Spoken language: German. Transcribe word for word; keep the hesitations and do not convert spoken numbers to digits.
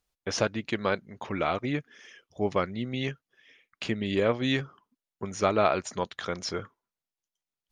Es hat die Gemeinden Kolari, Rovaniemi, Kemijärvi und Salla als Nordgrenze.